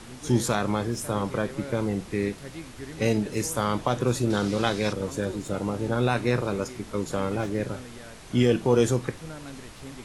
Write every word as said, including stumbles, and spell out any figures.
sus armas estaban prácticamente, en, estaban patrocinando la guerra, o sea, sus armas eran la guerra, las que causaban la guerra. Y él por eso